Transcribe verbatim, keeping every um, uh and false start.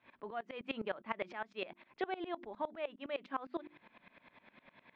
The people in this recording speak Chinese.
不过最近有他的消息，这位利物浦后卫因为超速